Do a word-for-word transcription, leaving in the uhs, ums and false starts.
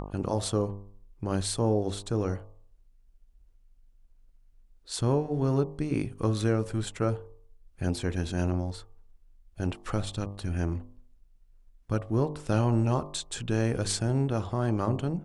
and also my soul stiller. So will it be, O Zarathustra, answered his animals, and pressed up to him. But wilt thou not today ascend a high mountain?